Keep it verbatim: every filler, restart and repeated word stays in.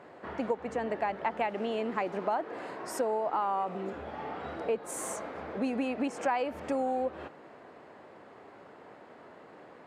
The Gopichand Academy in Hyderabad. So um, it's we, we we strive to